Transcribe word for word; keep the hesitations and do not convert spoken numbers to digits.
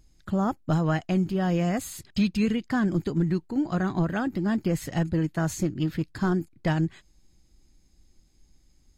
Club bahwa N D I S didirikan untuk mendukung orang-orang dengan disabilitas signifikan dan